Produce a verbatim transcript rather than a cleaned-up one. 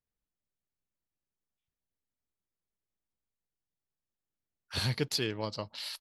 그치, 맞아.